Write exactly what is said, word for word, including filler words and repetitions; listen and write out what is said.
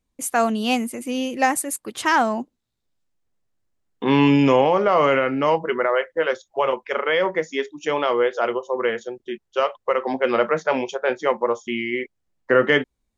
estadounidense, ¿sí la has escuchado? Mm, No, la verdad, no, primera vez que les, bueno, creo que sí escuché una vez algo sobre eso en TikTok, pero como que no le presté mucha atención, pero sí, creo que